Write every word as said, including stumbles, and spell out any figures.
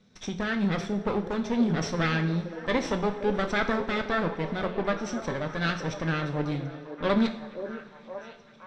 Sčítání hlasů po ukončení hlasování, tedy sobotu dvacátého pátého května roku dva tisíce devatenáct ve čtrnáct hodin. Volební